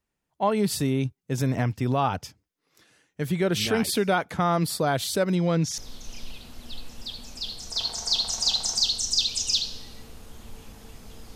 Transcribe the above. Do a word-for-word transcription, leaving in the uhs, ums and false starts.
all you see is an empty lot. If you go to nice. shrinkster.com slash 71...